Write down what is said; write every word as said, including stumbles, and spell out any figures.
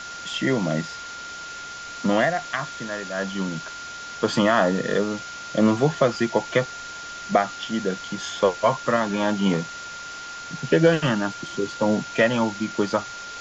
existiu, mas não era a finalidade única. Tipo assim, ah, eu, eu não vou fazer qualquer batida aqui só pra ganhar dinheiro. Porque ganha, né? As pessoas tão, querem ouvir coisa